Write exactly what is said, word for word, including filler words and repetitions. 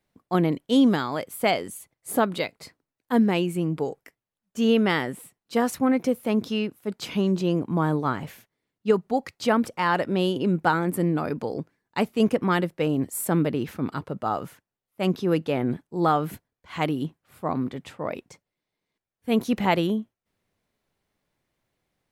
on an email, it says, subject, amazing book. Dear Maz, just wanted to thank you for changing my life. Your book jumped out at me in Barnes and Noble. I think it might have been somebody from up above. Thank you again. Love, Patty from Detroit. Thank you, Patty.